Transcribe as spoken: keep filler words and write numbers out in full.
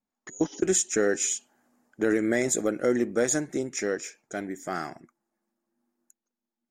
Close to this church, the remains of an early Byzantine church can be found.